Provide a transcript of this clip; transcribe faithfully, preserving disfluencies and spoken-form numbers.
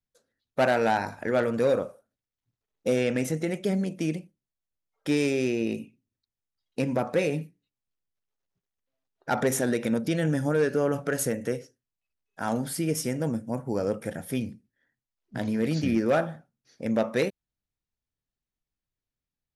para la, el Balón de Oro. Eh, me dicen, tiene que admitir que Mbappé, a pesar de que no tiene el mejor de todos los presentes, aún sigue siendo mejor jugador que Rafinha. A nivel Sí, individual, Mbappé